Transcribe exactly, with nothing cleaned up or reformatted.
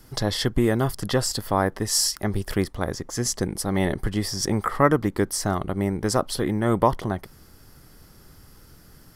should be enough to justify this M P three player's existence. I mean, it produces incredibly good sound. I mean, there's absolutely no bottleneck.